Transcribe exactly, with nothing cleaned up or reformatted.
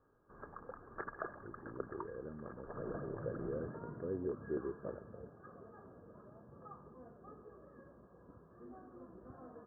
El siguiente diagrama muestra las localidades en radio de Paramo.